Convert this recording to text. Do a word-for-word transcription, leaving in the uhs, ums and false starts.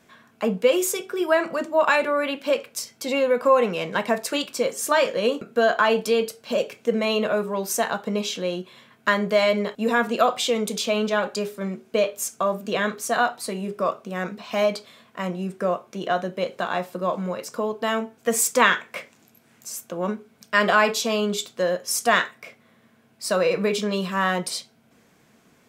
I basically went with what I'd already picked to do the recording in. Like, I've tweaked it slightly, but I did pick the main overall setup initially, and then you have the option to change out different bits of the amp setup. So you've got the amp head, and you've got the other bit that I've forgotten what it's called now. The stack, it's the one. And I changed the stack. So it originally had